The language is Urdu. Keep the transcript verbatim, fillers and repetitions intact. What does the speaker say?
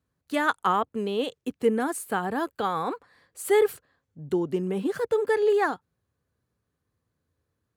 کیا آپ نے اتنا سارا کام صرف دو دن میں ہی ختم کر لیا؟